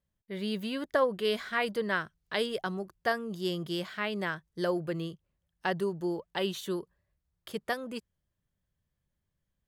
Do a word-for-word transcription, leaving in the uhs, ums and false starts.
review ꯇꯧꯒꯦ ꯍꯥꯏꯗꯨꯅ ꯑꯩ ꯑꯃꯨꯛꯇꯪ ꯌꯦꯡꯒꯦ ꯍꯥꯏꯅ ꯂꯧꯕꯅꯤ, ꯑꯗꯨꯕꯨ ꯑꯩꯁꯨ ꯈꯤꯇꯪꯗꯤ